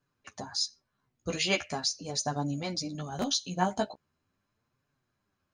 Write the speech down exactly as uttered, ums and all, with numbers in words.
Projectes i esdeveniments innovadors i d'alta qualitat.